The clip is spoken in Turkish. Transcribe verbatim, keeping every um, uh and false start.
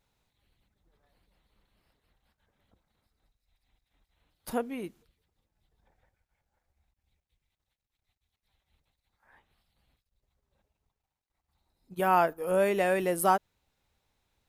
Tabii. Ya öyle öyle zaten.